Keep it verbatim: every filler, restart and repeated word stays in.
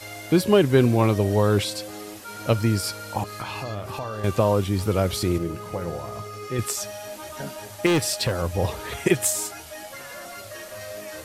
This might have been one of the worst of these uh, horror anthologies that I've seen in quite a while. It's, it's terrible. It's...